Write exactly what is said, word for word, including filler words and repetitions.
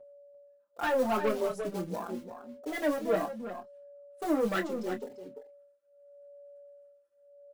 I will have one more stupid one, and then I will draw. Full marching table.